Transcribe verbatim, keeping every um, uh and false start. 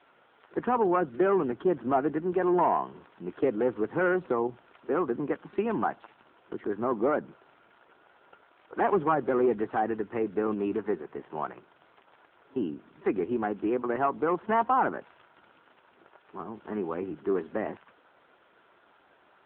The trouble was Bill and the kid's mother didn't get along, and the kid lived with her, so Bill didn't get to see him much, which was no good. That was why Billy had decided to pay Bill Meade a visit this morning. He figured he might be able to help Bill snap out of it. Well, anyway, he'd do his best.